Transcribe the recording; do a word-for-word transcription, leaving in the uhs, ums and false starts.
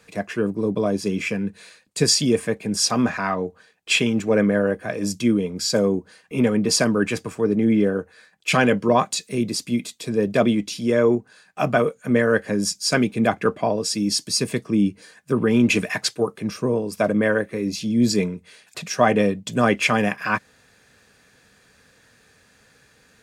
architecture of globalization to see if it can somehow change what America is doing. So, you know, in December, just before the new year, China brought a dispute to the W T O about America's semiconductor policy, specifically the range of export controls that America is using to try to deny China access.